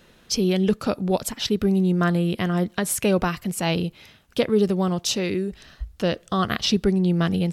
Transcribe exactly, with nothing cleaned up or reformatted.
and look at what's actually bringing you money. And I, I scale back and say, get rid of the one or two that aren't actually bringing you money and